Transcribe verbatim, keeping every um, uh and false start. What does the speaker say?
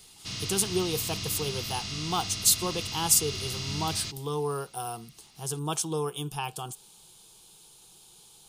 it doesn't really affect the flavor that much. Ascorbic acid is a much lower, um, has a much lower impact on